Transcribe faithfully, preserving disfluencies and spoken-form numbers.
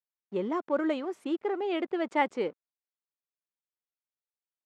எல்லா பொருளையும் சீக்கிரமே எடுத்து வச்சாச்சு.